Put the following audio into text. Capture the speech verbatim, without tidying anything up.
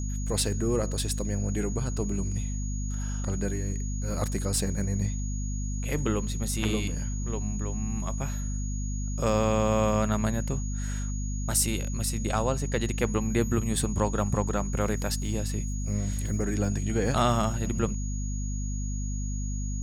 prosedur atau sistem yang mau dirubah atau belum nih? Kalau dari uh, artikel C N N ini? Kayak belum sih, masih belum ya? belum belum apa uh, namanya tuh masih masih di awal sih, jadi kayak belum dia belum nyusun program-program prioritas dia sih. Hmm, kan baru dilantik juga ya? Uh, hmm. Jadi belum